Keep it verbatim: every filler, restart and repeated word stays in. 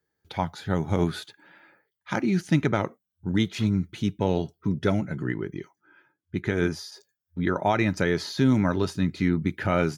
talk show host, how do you think about reaching people who don't agree with you? Because your audience, I assume, are listening to you because